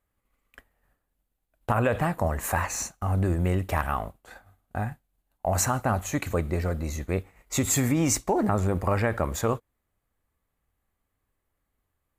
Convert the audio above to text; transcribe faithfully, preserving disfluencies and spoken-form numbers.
Par le temps qu'on le fasse en deux mille quarante, hein, on s'entend-tu qu'il va être déjà désuet? Si tu ne vises pas dans un projet comme ça,